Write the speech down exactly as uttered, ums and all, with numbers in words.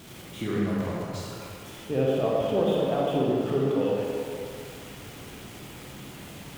hearing our problems. Yes, uh, source is absolutely critical.